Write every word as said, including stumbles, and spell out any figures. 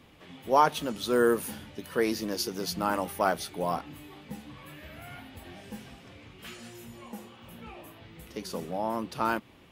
Watch and observe the craziness of this nine oh five squat. Takes a long time.